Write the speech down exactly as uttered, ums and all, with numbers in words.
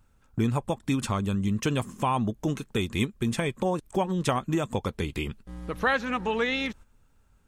聯合國調查人員進入化武攻擊地點，並且係多轟炸呢一個嘅地點。